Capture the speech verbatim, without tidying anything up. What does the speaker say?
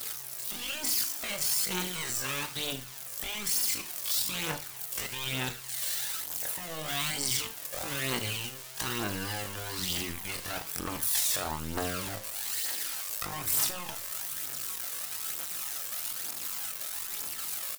especializado em psiquiatria, com mais de quarenta anos de vida profissional, profissional.